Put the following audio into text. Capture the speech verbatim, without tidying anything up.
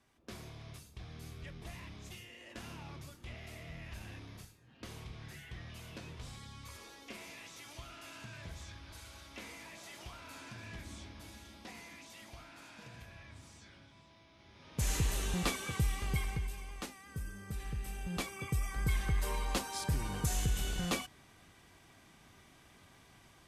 You patch it up again. Here she was, here she was, here she was.